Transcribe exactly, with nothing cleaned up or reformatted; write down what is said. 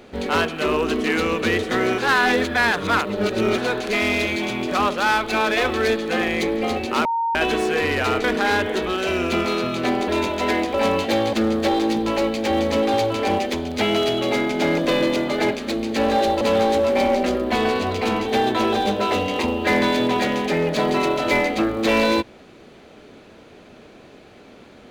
I know that you'll be true. Now you pass my the king, cause I've got everything. I've had to see, I've had the blues.